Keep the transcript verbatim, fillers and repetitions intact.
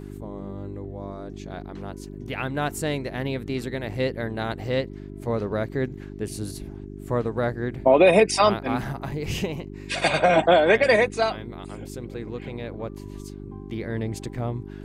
fun to watch. I, I'm not I'm not saying that any of these are gonna hit or not hit. For the record, this is for the record. Oh, they hit something. I, I, They're gonna hit something. I'm, I'm simply looking at what the earnings to come.